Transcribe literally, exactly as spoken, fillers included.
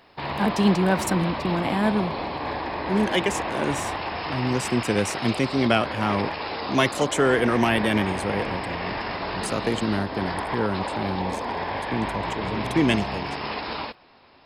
Uh, Dean, do you have something you want to add? I mean, I guess as I'm listening to this, I'm thinking about how my culture and or my identities, right? Like I'm, I'm South Asian American, I'm queer, I'm trans, I'm between cultures, I'm between many things.